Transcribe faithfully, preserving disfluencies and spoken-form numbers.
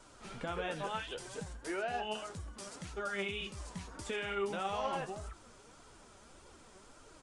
Come in. Five, four, three, two, no. one.